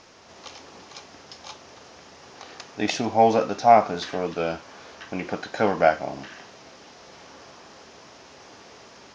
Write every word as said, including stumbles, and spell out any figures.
These two holes at the top is for the when you put the cover back on.